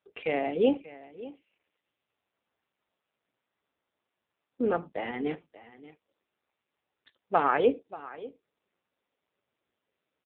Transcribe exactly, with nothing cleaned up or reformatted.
Ok. Va bene. Vai. Vai.